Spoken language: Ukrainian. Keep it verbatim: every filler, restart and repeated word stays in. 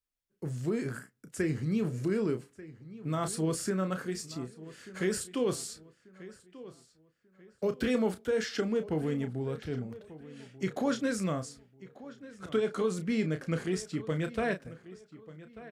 ви, цей гнів вилив на свого Сина на хресті. Христос отримав те, що ми повинні були отримувати. І кожен з нас, хто як розбійник на хресті, пам'ятаєте?